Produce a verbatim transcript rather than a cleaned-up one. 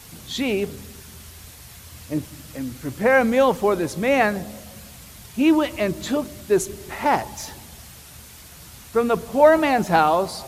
sheep and, and prepare a meal for this man, he went and took this pet from the poor man's house